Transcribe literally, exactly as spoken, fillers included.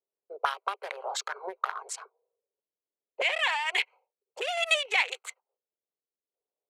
Vaan paperiroskan mukaansa. Perään! Kiinni jäit!